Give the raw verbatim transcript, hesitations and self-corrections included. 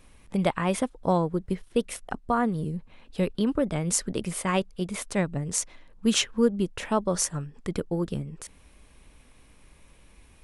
then the eyes of all would be fixed upon you. Your imprudence would excite a disturbance which would be troublesome to the audience.